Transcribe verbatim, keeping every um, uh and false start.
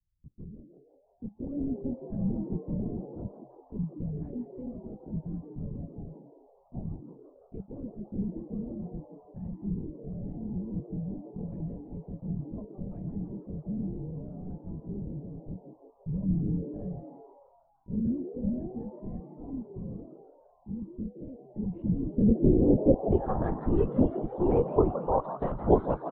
दिखाना चाहिए कि इसमें कोई कॉन्स्टेंट हो सकता